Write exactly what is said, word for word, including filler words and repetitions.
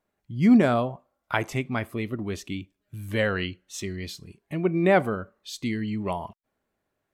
You know I take my flavored whiskey very seriously and would never steer you wrong.